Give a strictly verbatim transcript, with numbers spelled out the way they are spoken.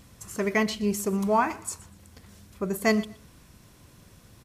So we're going to use some white for the centre.